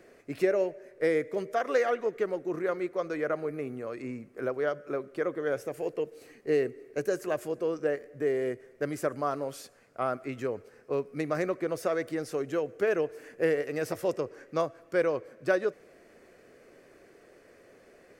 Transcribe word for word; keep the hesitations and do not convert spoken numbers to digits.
Y quiero eh, contarle algo que me ocurrió a mí cuando yo era muy niño. Y le voy a, le, quiero que vea esta foto. Eh, esta es la foto de, de, de mis hermanos um, y yo. Uh, me imagino que no sabe quién soy yo, pero eh, en esa foto, no, pero ya yo...